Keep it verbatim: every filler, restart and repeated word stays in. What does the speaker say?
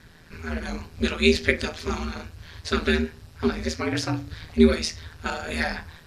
I don't know, Middle East picked up the phone on something. I'm like, this Microsoft? Anyways, uh, yeah,